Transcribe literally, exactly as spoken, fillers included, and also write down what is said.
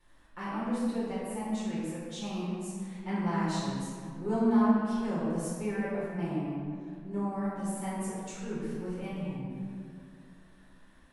I understood that centuries of chains and lashes will not kill the spirit of man, nor the sense of truth within him.